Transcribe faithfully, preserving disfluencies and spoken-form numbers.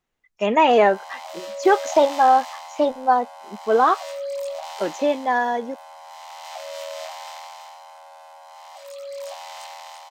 Cái này, ờ, trước xem, ơ, xem, ơ, vlog ở trên, ơ, You